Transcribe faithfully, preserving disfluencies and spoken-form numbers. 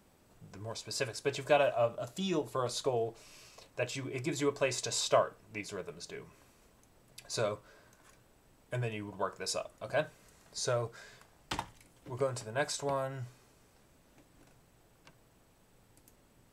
the more specifics, but you've got a, a feel for a skull that you, it gives you a place to start, these rhythms do. So, and then you would work this up, okay? So, we'll go into the next one.